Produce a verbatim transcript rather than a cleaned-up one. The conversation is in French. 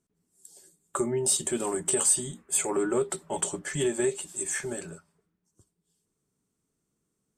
Commune située dans le Quercy, sur le Lot entre Puy-l'Évêque et Fumel.